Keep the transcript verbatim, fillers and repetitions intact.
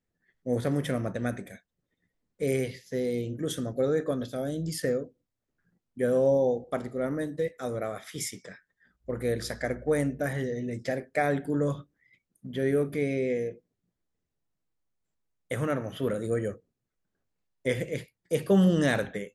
Me gusta mucho la matemática. Este, incluso me acuerdo que cuando estaba en el liceo, yo particularmente adoraba física, porque el sacar cuentas, el, el echar cálculos, yo digo que es una hermosura, digo yo. Es, es, es como un arte.